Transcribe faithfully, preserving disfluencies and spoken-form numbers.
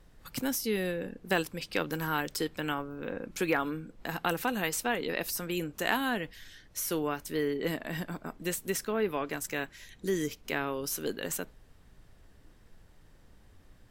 saknas ju väldigt mycket av den här typen av program, i alla fall här i Sverige, eftersom vi inte är så att vi, det, det ska ju vara ganska lika och så vidare. Så att